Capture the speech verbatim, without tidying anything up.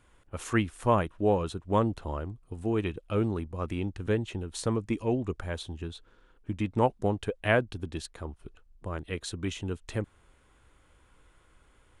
A free fight was, at one time, avoided only by the intervention of some of the older passengers who did not want to add to the discomfort by an exhibition of temper.